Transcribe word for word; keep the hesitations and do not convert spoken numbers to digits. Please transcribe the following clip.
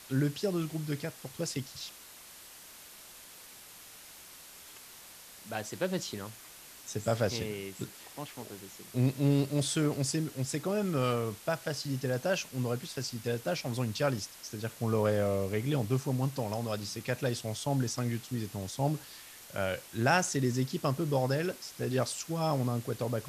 Le pire de ce groupe de quatre pour toi, c'est qui? Bah, c'est pas facile. Hein. C'est pas facile. C'est franchement pas facile. On, on, on, se, on, s'est, on s'est quand même euh, pas facilité la tâche. On aurait pu se faciliter la tâche en faisant une tier list. C'est-à-dire qu'on l'aurait euh, réglé en deux fois moins de temps. Là, on aurait dit ces quatre-là, ils sont ensemble. Les cinq du dessous, ils étaient ensemble. Euh, là, c'est les équipes un peu bordel. C'est-à-dire soit on a un quarterback